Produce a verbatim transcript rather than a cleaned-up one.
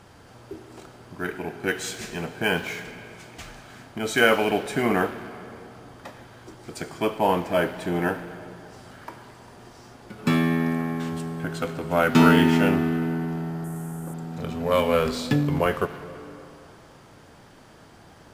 Great little picks in a pinch. You'll see I have a little tuner. It's a clip-on type tuner. Just picks up the vibration as well as the micro